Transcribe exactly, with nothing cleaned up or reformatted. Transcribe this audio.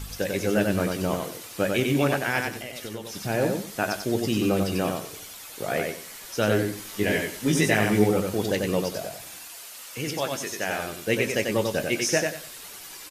So that is eleven ninety-nine. But if you want to add an extra lobster tail, that's fourteen ninety-nine, right? So, you know, we sit down, we order four steak and lobster. His party sits down, they get steak and lobster, except